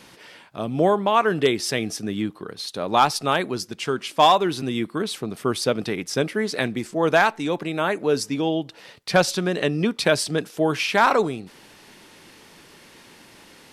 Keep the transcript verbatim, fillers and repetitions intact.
Uh, more modern-day saints in the Eucharist. Uh, last night was the Church Fathers in the Eucharist from the first seven to eight centuries, and before that, the opening night was the Old Testament and New Testament foreshadowing